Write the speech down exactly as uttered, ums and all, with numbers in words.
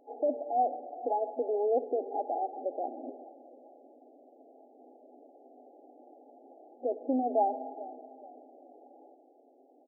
put out tries to be lifted up off the ground. Get two more breaths.